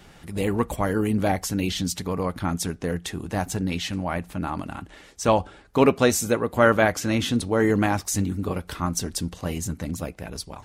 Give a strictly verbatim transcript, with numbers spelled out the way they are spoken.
They're requiring vaccinations to go to a concert there too. That's a nationwide phenomenon. So go to places that require vaccinations, wear your masks, and you can go to concerts and plays and things like that as well.